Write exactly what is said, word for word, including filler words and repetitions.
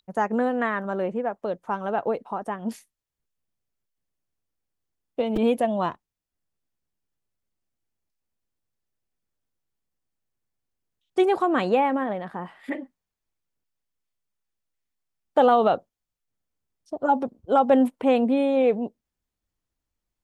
จากเนิ่นนานมาเลยที่แบบเปิดฟังแล้วแบบโอ๊ยเพราะจังเป็นอยู่ที่จังหวะจริงๆความหมายแย่มากเลยนะคะแต่เราแบบเราเราเป็นเพลงที่